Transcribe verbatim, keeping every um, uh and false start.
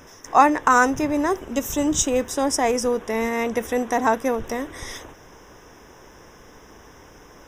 और आम के भी ना डिफरेंट शेप्स और साइज़ होते हैं, डिफरेंट तरह के होते हैं।